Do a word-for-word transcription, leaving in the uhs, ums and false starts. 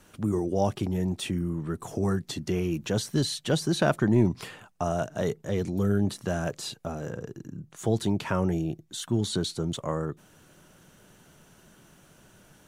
We were walking in to record today, just this just this afternoon. Uh, I, I had learned that uh, Fulton County school systems are